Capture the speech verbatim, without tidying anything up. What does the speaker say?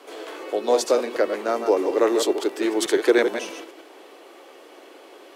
o no están encaminando a lograr los objetivos que créeme,